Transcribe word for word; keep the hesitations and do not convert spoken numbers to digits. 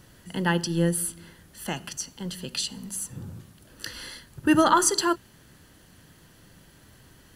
and ideas, fact and fictions. We will also talk